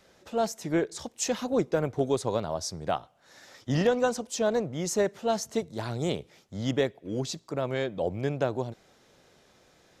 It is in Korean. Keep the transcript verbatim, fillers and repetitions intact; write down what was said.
플라스틱을 섭취하고 있다는 보고서가 나왔습니다. 일 년간 섭취하는 미세 플라스틱 양이 이백오십 그램을 넘는다고 합니다.